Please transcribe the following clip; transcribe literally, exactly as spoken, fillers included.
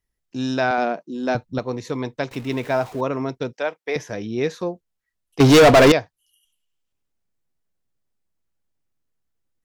la, la, la condición mental que tiene cada jugador al momento de entrar pesa, y eso te lleva para allá.